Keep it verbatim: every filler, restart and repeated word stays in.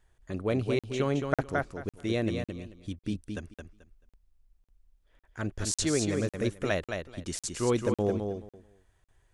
And when he had joined battle with the enemy, he beat them. And pursuing them as they fled, he destroyed them all.